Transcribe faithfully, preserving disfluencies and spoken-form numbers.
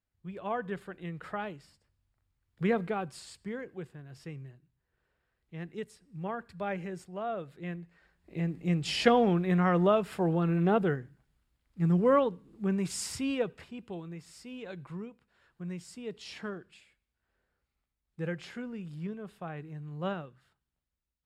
We are different in Christ. We have God's Spirit within us, amen. And it's marked by His love and, and, and shown in our love for one another. In the world, when they see a people, when they see a group, when they see a church that are truly unified in love,